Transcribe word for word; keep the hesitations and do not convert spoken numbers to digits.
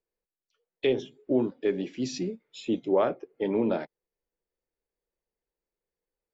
És un edifici situat en un ax.